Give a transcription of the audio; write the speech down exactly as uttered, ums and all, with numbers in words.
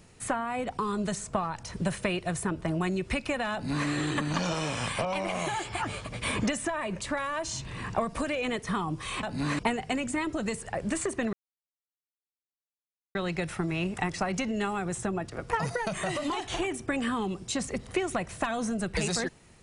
Decide on the spot the fate of something. When you pick it up, decide trash or put it in its home. And an example of this, this has been really good for me. Actually, I didn't know I was so much of a pack rat, but my kids bring home just, it feels like thousands of papers.